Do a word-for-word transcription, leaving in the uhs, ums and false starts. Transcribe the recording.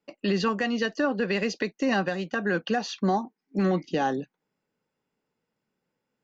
Les organisateurs devaient respecter un véritable classement mondial.